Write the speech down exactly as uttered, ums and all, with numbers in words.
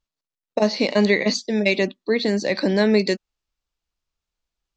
But he underestimated Britain's economic determination.